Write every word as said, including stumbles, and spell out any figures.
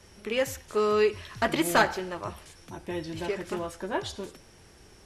Блеск отрицательного. Вот. Опять же, эффекта. Да, хотела сказать, что